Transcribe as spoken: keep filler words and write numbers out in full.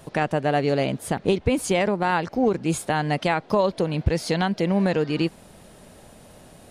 provocata dalla violenza. E il pensiero va al Kurdistan, che ha accolto un impressionante numero di rifugiati